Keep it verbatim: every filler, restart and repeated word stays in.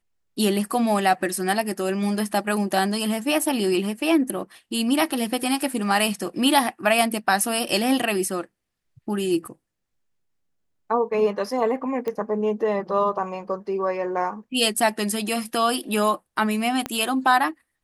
Y él es como la persona a la que todo el mundo está preguntando y el jefe ya salió y el jefe ya entró. Y mira que el jefe tiene que firmar esto. Mira, Brian, te paso, eh, él es el revisor jurídico. Ah, ok, entonces él es como el que está pendiente de todo también contigo ahí al lado. Sí, exacto. Entonces yo estoy, yo, a mí me metieron para